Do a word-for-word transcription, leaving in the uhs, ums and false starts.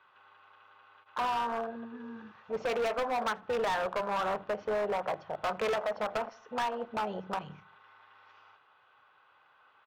Ah, sería como mastilado, como una especie de la cachapa, aunque la cachapa es maíz, maíz, maíz.